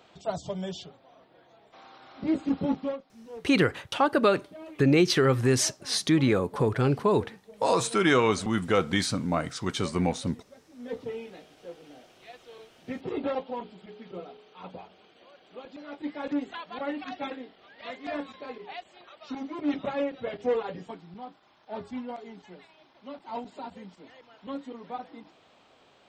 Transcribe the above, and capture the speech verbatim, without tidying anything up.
transformation. These people don't know. Peter, talk about the nature of this studio, quote unquote. Well, the studio is we've got decent mics, which is the most important. Should you be buying petrol at the front? Not ulterior interest, not Hausa's interest, not Yoruba's interest.